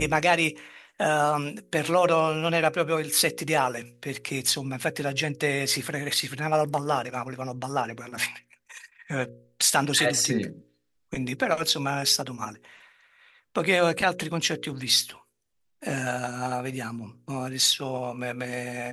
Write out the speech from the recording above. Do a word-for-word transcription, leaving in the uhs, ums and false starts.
e magari ehm, per loro non era proprio il set ideale, perché insomma, infatti la gente si, fre- si frenava dal ballare, ma volevano ballare poi alla fine, eh, stando Eh seduti. sì. Quindi, però insomma è stato male. Poi che, che altri concerti ho visto? Eh, vediamo, adesso me- me-